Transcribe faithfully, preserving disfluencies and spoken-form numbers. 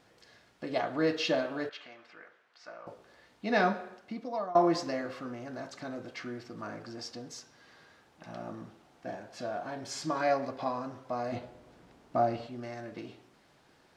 But yeah, Rich, uh, Rich came through. So, you know, people are always there for me, and that's kind of the truth of my existence. Um, that uh, I'm smiled upon by, by humanity.